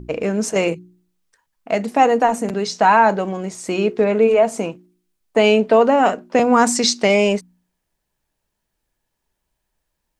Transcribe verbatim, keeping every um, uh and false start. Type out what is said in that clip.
Eu não sei. É diferente assim do estado, do município, ele assim, tem toda, tem uma assistência